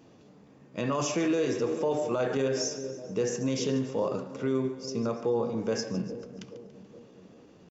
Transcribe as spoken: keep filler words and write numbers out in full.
And Australia is the fourth largest destination for accrued Singapore investment.